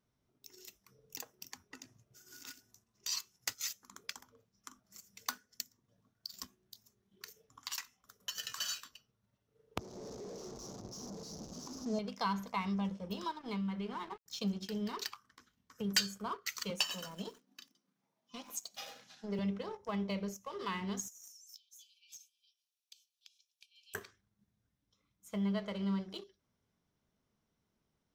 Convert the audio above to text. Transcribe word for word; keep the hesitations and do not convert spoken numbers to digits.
అనేది కాస్త టైం పడుతుంది. మనం నెమ్మదిగా చిన్న చిన్న పీసెస్లా చేసుకోవాలి. నెక్స్ట్ ఇందులో ఇప్పుడు వన్ టేబుల్ స్పూన్ మయోనైస్, సన్నగా తరిగిన వంటి